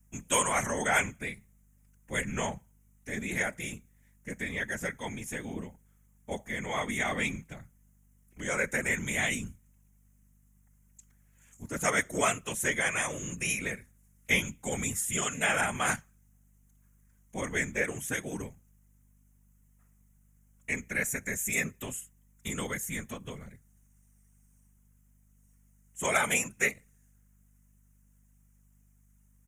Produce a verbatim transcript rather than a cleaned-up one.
un tono arrogante. Pues no, te dije a ti que tenía que hacer con mi seguro o que no había venta. Voy a detenerme ahí. ¿Usted sabe cuánto se gana un dealer en comisión nada más por vender un seguro? Entre setecientos y novecientos dólares. Solamente